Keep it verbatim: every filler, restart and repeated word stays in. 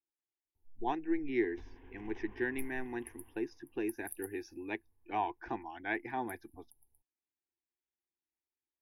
Wandering Years, in which a journeyman went from place to place after his elect. Oh, come on! I, how am I supposed to?